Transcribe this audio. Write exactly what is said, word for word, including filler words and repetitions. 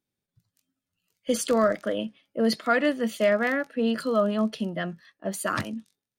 Historically, it was part of the Thera pre-colonial kingdom of Sine.